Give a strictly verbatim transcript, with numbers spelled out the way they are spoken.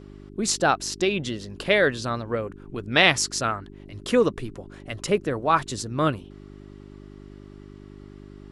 We stop stages and carriages on the road with masks on and kill the people and take their watches and money.